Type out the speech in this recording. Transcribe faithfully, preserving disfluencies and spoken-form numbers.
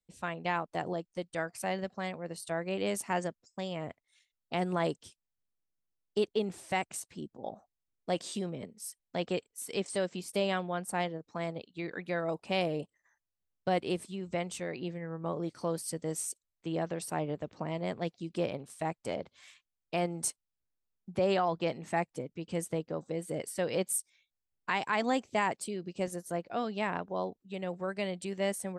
find out that like the dark side of the planet where the Stargate is has a plant, and like it infects people, like humans. Like it's if so if you stay on one side of the planet, you're you're okay. But if you venture even remotely close to this the other side of the planet, like you get infected, and they all get infected because they go visit. So it's I I like that too, because it's like, oh yeah, well, you know, we're gonna do this and we're